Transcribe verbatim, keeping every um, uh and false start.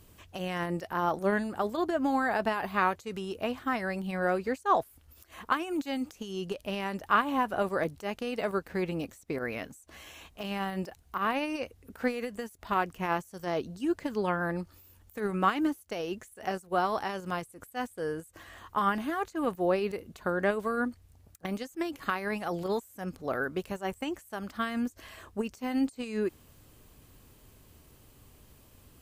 and uh, learn a little bit more about how to be a hiring hero yourself. I am Jen Teague, and I have over a decade of recruiting experience. And I created this podcast so that you could learn through my mistakes as well as my successes on how to avoid turnover and just make hiring a little simpler, because I think sometimes we tend to